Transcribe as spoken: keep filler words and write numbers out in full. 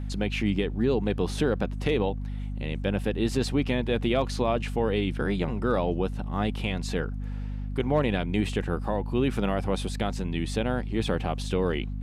So make sure you get real maple syrup at the table. And a benefit is this weekend at the Elks Lodge for a very young girl with eye cancer. Good morning, I'm News Director Carl Cooley for the Northwest Wisconsin News Center. Here's our top story.